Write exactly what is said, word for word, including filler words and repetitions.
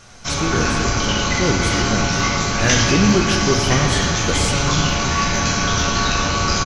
spirits closed within, and in which were fastened the sun